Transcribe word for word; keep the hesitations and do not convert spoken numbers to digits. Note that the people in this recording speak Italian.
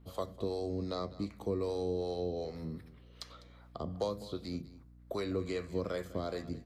Ho fatto un piccolo mm, abbozzo di quello che vorrei fare di